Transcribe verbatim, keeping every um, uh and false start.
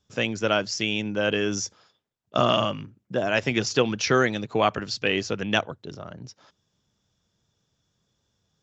things that I've seen that is um, that I think is still maturing in the cooperative space are the network designs.